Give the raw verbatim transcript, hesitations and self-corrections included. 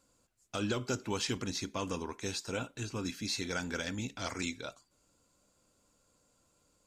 El lloc d'actuació principal de l'orquestra és l'edifici Gran Gremi a Riga.